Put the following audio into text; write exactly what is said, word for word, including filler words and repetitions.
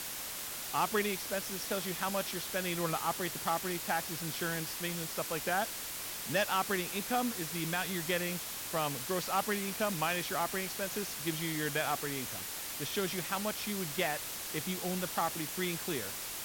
Operating expenses tells you how much you're spending in order to operate the property, taxes, insurance, maintenance, stuff like that. Net operating income is the amount you're getting from gross operating income minus your operating expenses, gives you your net operating income. This shows you how much you would get if you own the property free and clear.